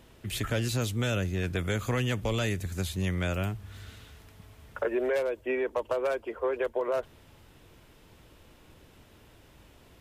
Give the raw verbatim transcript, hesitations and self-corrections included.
Καλή σας μέρα κύριε Τεβέ, χρόνια πολλά για τη χθεσινή ημέρα. Καλημέρα κύριε Παπαδάκη, χρόνια πολλά.